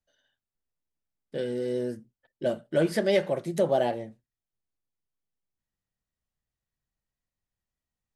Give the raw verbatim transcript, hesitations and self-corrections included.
Eh, lo, lo hice medio cortito para que...